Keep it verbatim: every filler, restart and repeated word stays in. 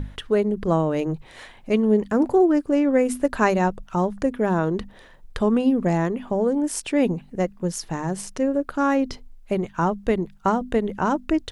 wind blowing, and when Uncle Wiggily raised the kite up off the ground, Tommy ran holding a string that was fast to the kite, and up and up and up it